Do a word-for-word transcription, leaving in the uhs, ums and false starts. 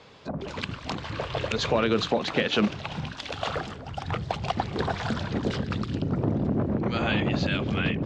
It's quite a good spot to catch them. Behave yourself, mate.